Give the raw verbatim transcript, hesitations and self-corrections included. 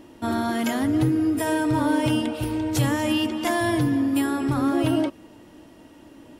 ആനന്ദമായി ചൈതന്യമായി